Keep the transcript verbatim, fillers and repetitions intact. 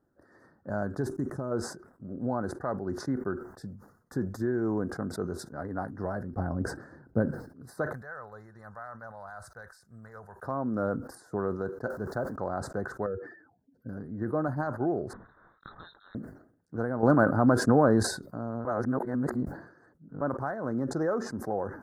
Uh, just because, one, it's probably cheaper to to do in terms of this, you're not driving pilings, but secondarily, the environmental aspects may overcome the sort of the, te- the technical aspects where uh, you're going to have rules that are going to limit how much noise, uh, well, there's no emitting a piling into the ocean floor.